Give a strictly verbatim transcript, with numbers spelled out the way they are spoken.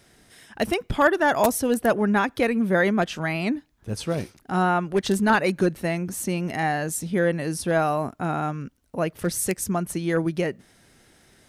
I think part of that also is that we're not getting very much rain. That's right. Um, which is not a good thing, seeing as here in Israel, um, like for six months a year, we get